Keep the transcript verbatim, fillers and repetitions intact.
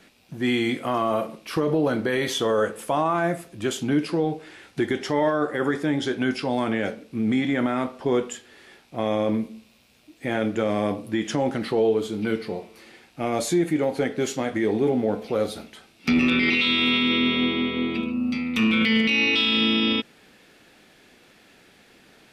The uh, treble and bass are at five, just neutral. The guitar, everything's at neutral on it. Medium output, um, and uh, the tone control is in neutral. Uh, see if you don't think this might be a little more pleasant.